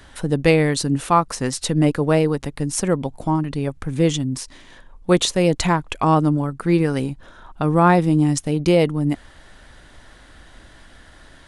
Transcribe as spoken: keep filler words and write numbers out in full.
for the bears and foxes to make away with a considerable quantity of provisions, which they attacked all the more greedily, arriving as they did when the